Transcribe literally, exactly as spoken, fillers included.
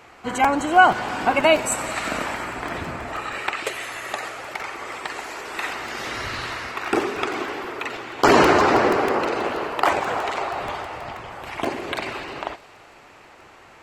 The challenge as well. Okay, thanks.